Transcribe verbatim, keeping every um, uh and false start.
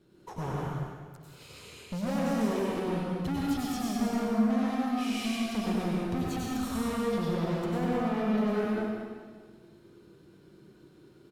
Quoi? Il y avait un petit dimanche, il y avait une petite robe, il y avait